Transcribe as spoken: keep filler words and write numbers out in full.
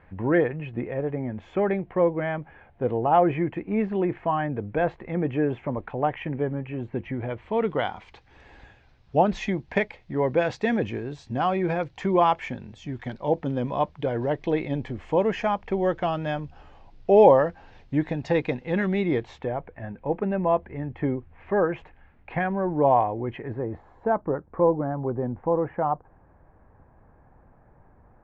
Bridge, the editing and sorting program that allows you to easily find the best images from a collection of images that you have photographed. Once you pick your best images, now you have two options. You can open them up directly into Photoshop to work on them, or you can take an intermediate step and open them up into, first, Camera Raw, which is a separate program within Photoshop.